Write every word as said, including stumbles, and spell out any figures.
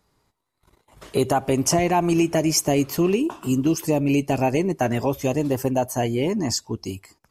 Eta pentsaera militarista itzuli, industria militarraren eta negozioaren defendatzaileen eskutik.